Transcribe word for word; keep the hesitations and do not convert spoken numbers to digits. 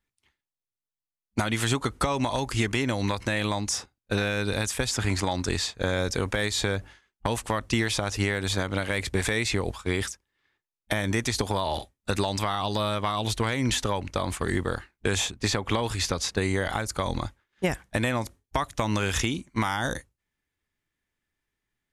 Nou, die verzoeken komen ook hier binnen omdat Nederland uh, het vestigingsland is. Uh, het Europese hoofdkwartier staat hier, dus ze hebben een reeks B V's hier opgericht. En dit is toch wel het land waar, alle, waar alles doorheen stroomt dan voor Uber. Dus het is ook logisch dat ze er hier uitkomen. Ja. En Nederland pakt dan de regie, maar